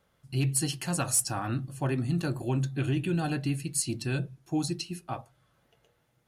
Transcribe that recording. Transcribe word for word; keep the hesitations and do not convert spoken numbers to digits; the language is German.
Hebt sich Kasachstan vor dem Hintergrund regionaler Defizite positiv ab.